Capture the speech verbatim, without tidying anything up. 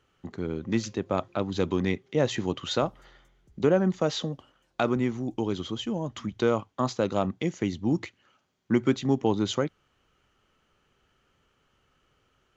Donc euh, n'hésitez pas à vous abonner et à suivre tout ça. De la même façon, abonnez-vous aux réseaux sociaux, hein, Twitter, Instagram et Facebook. Le petit mot pour The Strike.